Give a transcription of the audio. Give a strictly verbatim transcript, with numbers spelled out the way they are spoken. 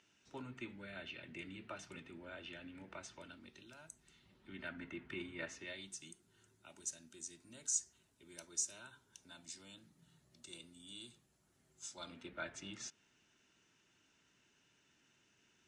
Pour nous te voyager, dernier passeport nous te voyager, animaux passeport nous mettre là, et puis nous mettre pays à Haïti. Après ça nous pèse next, et puis après ça nous joindre dernier fois nous te parti.